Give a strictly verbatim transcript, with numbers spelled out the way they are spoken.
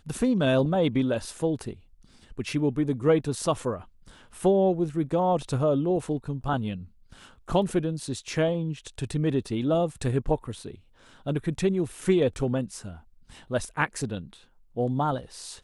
The female may be less faulty, but she will be the greater sufferer, for, with regard to her lawful companion, confidence is changed to timidity, love to hypocrisy, and a continual fear torments her, lest accident or malice